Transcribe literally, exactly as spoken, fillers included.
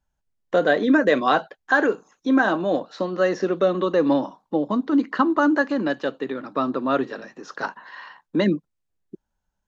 ただ、今でもあ、ある、今はもう存在するバンドでも、もう本当に看板だけになっちゃってるようなバンドもあるじゃないですか。メン